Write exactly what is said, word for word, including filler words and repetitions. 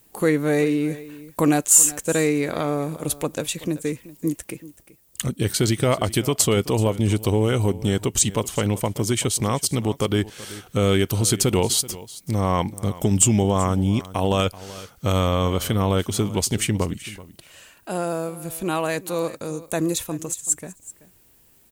kojivej konec, který uh, rozplete všechny ty nitky. Jak se říká, ať je to co, je to hlavně, že toho je hodně. Je to případ Final Fantasy šestnáct, nebo tady je toho sice dost na konzumování, ale ve finále jako se vlastně vším bavíš? Ve finále je to téměř fantastické.